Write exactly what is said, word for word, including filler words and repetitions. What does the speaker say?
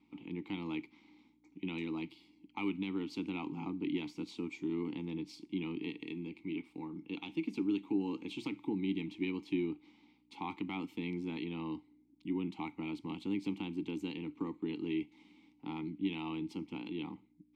And you're kind of like, you know, you're like, I would never have said that out loud, but yes, that's so true. And then it's, you know, in the comedic form. I think it's a really cool, it's just like a cool medium to be able to talk about things that, you know, you wouldn't talk about as much. I think sometimes it does that inappropriately, um, you know, and sometimes, you know,